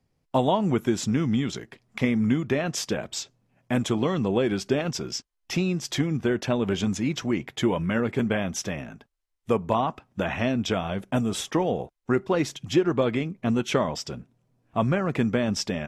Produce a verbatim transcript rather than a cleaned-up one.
Along with this new music came new dance steps, and to learn the latest dances, teens tuned their televisions each week to American Bandstand. The bop, the hand jive, and the stroll replaced jitterbugging and the Charleston. American Bandstand